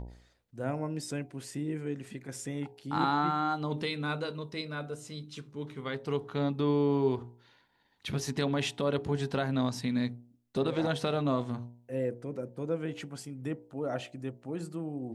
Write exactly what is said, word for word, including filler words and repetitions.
Dá uma missão impossível, ele fica sem equipe. Ah, não tem nada, não tem nada assim, tipo, que vai trocando. Tipo assim, tem uma história por detrás, não, assim, né? Toda vez é uma história nova. É, toda, toda vez, tipo assim, depois, acho que depois do,